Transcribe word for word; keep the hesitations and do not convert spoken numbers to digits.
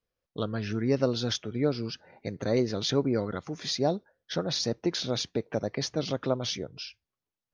La majoria dels estudiosos, entre ells el seu biògraf oficial, són escèptics respecte d'aquestes reclamacions.